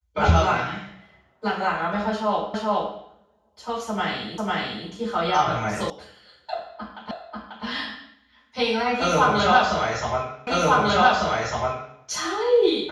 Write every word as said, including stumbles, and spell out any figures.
หลังๆหลังๆอะไม่ค่อยชอบชอบชอบสมัยสมัยที่เขาอยากแบบสดเพลงแรกที่ฟังแล้วแบบสมัยสองพันที่ฟังแล้วแบบสมัยสองพันใช่